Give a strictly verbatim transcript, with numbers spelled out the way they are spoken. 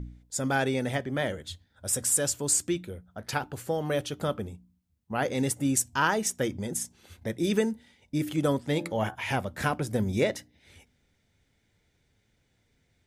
somebody in a happy marriage, a successful speaker, a top performer at your company, right? And it's these I statements that even if you don't think or have accomplished them yet,